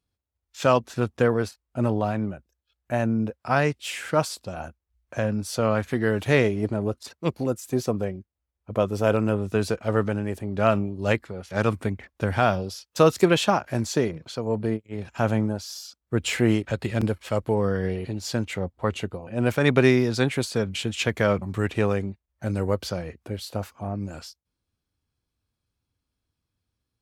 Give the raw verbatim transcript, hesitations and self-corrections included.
felt that there was an alignment, and I trust that. And so I figured, hey, you know, let's, let's do something about this. I don't know that there's ever been anything done like this. I don't think there has. So let's give it a shot and see. So we'll be having this retreat at the end of February in Sintra, Portugal. And if anybody is interested, you should check out Root Healing and their website. There's stuff on this.